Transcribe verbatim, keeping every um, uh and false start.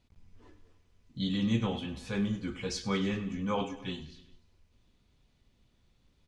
Il est né dans une famille de classe moyenne du nord du pays.